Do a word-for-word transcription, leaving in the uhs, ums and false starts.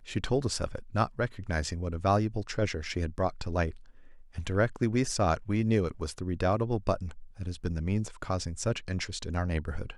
She told us of it, not recognizing what a valuable treasure she had brought to light, and directly we saw it we knew it was the redoubtable button that has been the means of causing such interest in our neighborhood.